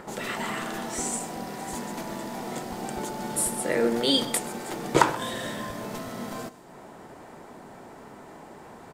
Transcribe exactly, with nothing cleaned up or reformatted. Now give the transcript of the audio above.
Badass. It's so neat.